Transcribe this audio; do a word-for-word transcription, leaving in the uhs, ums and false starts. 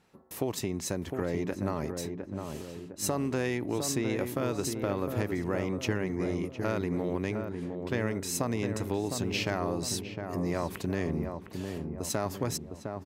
fourteen centigrade at night. Sunday will see a further spell of heavy rain during the early morning, clearing to sunny intervals and showers in the afternoon. The southwest